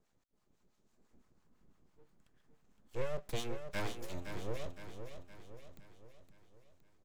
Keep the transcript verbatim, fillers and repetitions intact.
You think I can do it?